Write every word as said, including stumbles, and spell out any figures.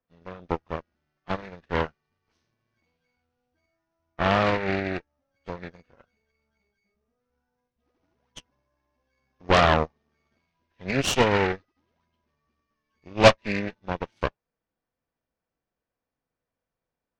Rainbow Cup. I don't even care. I don't even care. Wow. Can you show lucky motherfucker?